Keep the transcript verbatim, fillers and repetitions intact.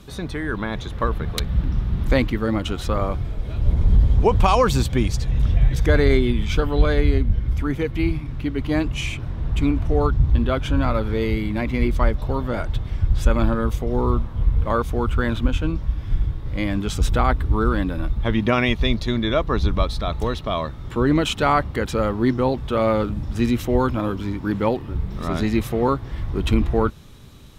This interior matches perfectly. Thank you very much. It's uh, what powers this beast? It's got a Chevrolet three fifty cubic inch tune port induction out of a nineteen eighty-five Corvette, seven hundred four R four transmission, and just a stock rear end in it. Have you done anything tuned it up, or is it about stock horsepower? Pretty much stock. It's a rebuilt uh, Z Z four, not a rebuilt, it's right. a Z Z four with a tune port.